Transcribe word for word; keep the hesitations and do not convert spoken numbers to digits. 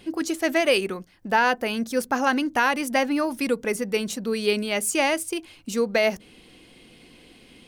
cinco de fevereiro, data em que os parlamentares devem ouvir o presidente do I N S S, Gilberto